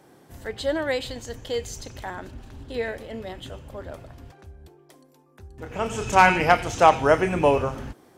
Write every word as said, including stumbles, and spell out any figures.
for generations of kids to come here in Rancho Cordova. There comes a time we have to stop revving the motor